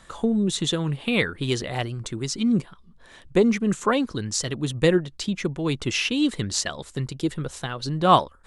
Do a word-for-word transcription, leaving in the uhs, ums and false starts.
combs his own hair, he is adding to his income. Benjamin Franklin said it was better to teach a boy to shave himself than to give him a thousand dollars.